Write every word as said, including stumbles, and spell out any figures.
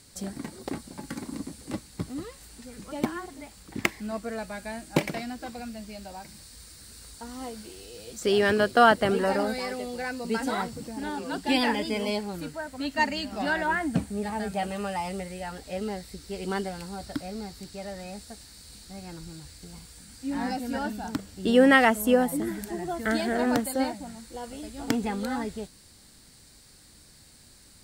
No, pero la vaca, ahorita yo no estoy porque me están siguiendo vaca. Ay, bicho. Sí, yo ando toda temblorosa. No, no, ¿quién anda el teléfono? Pica rico. Yo lo ando. Mira, llamémosla a Elmer, digamos, Elmer si quiere, y mándelo a nosotros. Elmer si quiere de esto, tráiganos una plata. Y una gaseosa. Y una gaseosa. ¿Quién trajo el teléfono? La vi. En llamada, ¿y qué?